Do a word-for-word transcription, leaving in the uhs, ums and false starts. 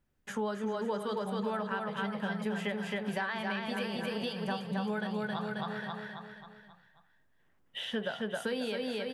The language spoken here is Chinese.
说，就是如果做同桌的话，本身可能就是比较暧昧，毕竟一部电影叫《同桌的你》嘛。是的，是的，所以